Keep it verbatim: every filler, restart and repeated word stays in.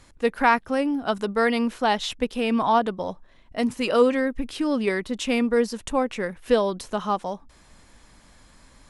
The crackling of the burning flesh became audible, and the odor peculiar to chambers of torture filled the hovel.